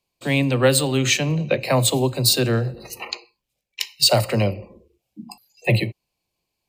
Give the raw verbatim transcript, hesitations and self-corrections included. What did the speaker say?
Screen the resolution that council will consider this afternoon. Thank you.